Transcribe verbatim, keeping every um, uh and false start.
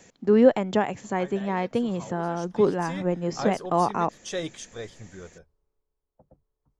Do you enjoy exercising? Yeah, I think it's uh, good lah when you sweat all out.